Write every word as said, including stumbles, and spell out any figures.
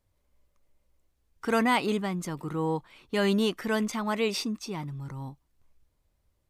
그러나 일반적으로 여인이 그런 장화를 신지 않으므로